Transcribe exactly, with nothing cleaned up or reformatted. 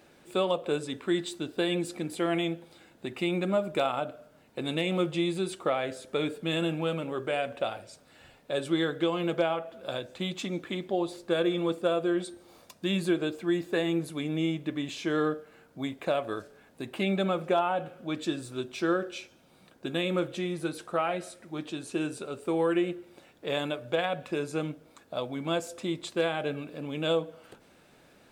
Philip as he preached the things concerning the kingdom of God. In the name of Jesus Christ, both men and women were baptized. As we are going about uh, teaching people, studying with others, these are the three things we need to be sure we cover. The kingdom of God, which is the church, the name of Jesus Christ, which is his authority, and baptism. Uh, we must teach that, and, and we know